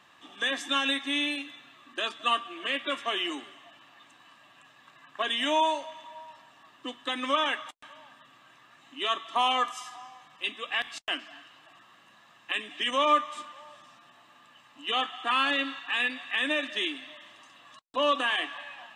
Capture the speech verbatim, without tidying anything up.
Nationality does not matter for you. For you to convert your thoughts into action and devote your time and energy so that